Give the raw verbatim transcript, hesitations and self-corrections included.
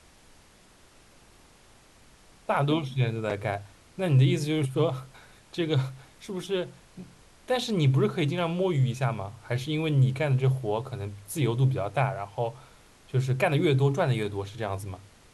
大多数时间都在干。那你的意思就是说，这个是不是？但是你不是可以经常摸鱼一下吗？还是因为你干的这活可能自由度比较大，然后就是干的越多赚的越多，是这样子吗？